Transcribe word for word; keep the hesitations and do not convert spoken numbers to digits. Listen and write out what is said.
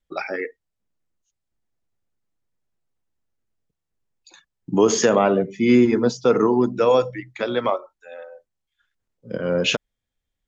ولا حاجة. بص يا معلم، في مستر روبوت دوت بيتكلم عن آه،